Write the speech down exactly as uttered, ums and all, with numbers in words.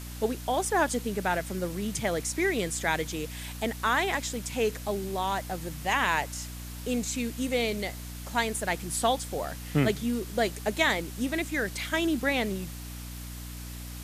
but we also have to think about it from the retail experience strategy. And I actually take a lot of that into even clients that I consult for. Hmm. Like you, like, again, even if you're a tiny brand, you